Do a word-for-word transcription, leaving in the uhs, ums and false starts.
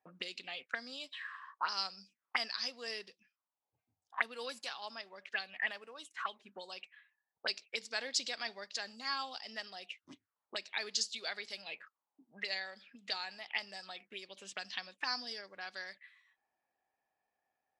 a big night for me. Um, and I would, I would always get all my work done. And I would always tell people like, like, it's better to get my work done now. And then like, like I would just do everything like they're done and then like be able to spend time with family or whatever.